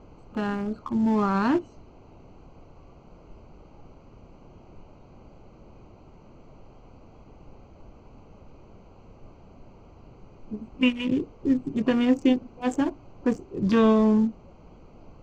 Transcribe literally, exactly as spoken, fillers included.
¿Estás cómo vas? Sí, yo también estoy en tu casa. Pues yo